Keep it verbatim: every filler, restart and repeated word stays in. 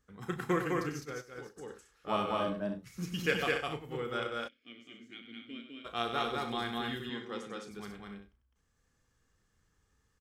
according to Sky Sports. One uh, men. Yeah, yeah, before that. that. Uh, that was mine. For you, you were impressed and disappointed.